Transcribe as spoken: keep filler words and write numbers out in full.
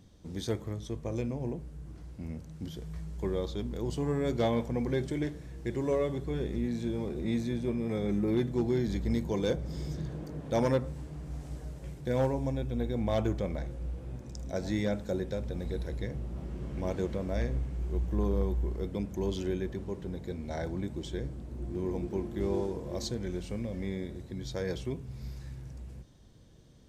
বিচাৰ খৰচ পালে ন অলপ বিচাৰ কৰা আছে ওচৰৰে গাঁও এখনৰ বুলি একচুৱেলি এইটো ল'ৰাৰ বিষয়ে ই যিজন লোহিত গগৈ যিখিনি ক'লে তাৰমানে তেওঁৰো মানে তেনেকৈ মা দেউতা নাই আজি ইয়াত কালি তাত তেনেকৈ থাকে মা দেউতা নাই একদম ক্ল'জ ৰিলেটিভৰ তেনেকৈ নাই বুলি কৈছে দূৰ সম্পৰ্কীয় আছে ৰিলেশ্যন আমি এইখিনি চাই আছোঁ